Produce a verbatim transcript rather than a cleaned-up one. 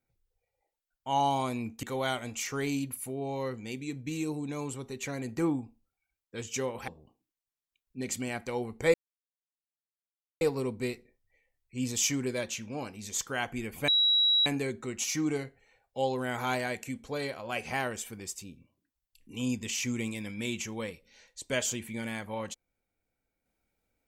on to go out and trade for maybe a Beal who knows what they're trying to do, does Joe have? Knicks may have to overpay a little bit. He's a shooter that you want. He's a scrappy defender, good shooter, all-around high I Q player. I like Harris for this team. Need the shooting in a major way, especially if you're going to have R J